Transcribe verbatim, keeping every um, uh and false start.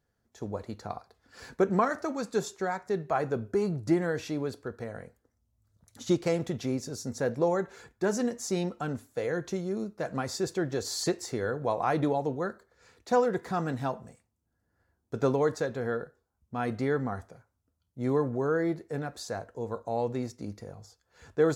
to what he taught. But Martha was distracted by the big dinner she was preparing. She came to Jesus and said, "Lord, doesn't it seem unfair to you that my sister just sits here while I do all the work? Tell her to come and help me." But the Lord said to her, "My dear Martha, you are worried and upset over all these details. There is